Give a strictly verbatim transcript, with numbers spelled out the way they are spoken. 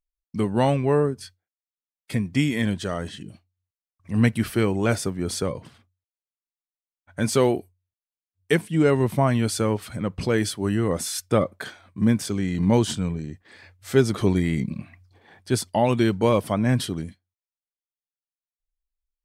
the wrong words can de-energize you and make you feel less of yourself. And so if you ever find yourself in a place where you are stuck mentally, emotionally, physically, just all of the above, financially,